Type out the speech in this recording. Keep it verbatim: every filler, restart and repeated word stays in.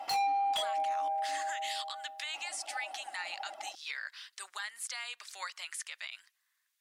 Blackout. On the biggest drinking night of the year, the Wednesday before Thanksgiving.